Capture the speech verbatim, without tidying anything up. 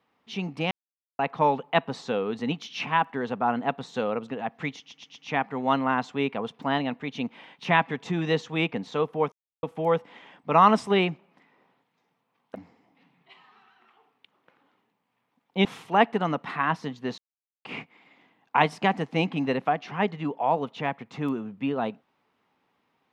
teaching Daniel I called episodes, and each chapter is about an episode. I was gonna, I preached ch- chapter one last week. I was planning on preaching chapter two this week, and so forth, so forth. But honestly, reflected on the passage this week, I just got to thinking that if I tried to do all of chapter two, it would be like